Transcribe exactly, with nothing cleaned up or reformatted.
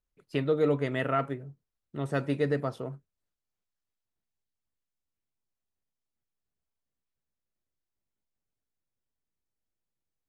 Siento que lo quemé rápido. No sé a ti qué te pasó.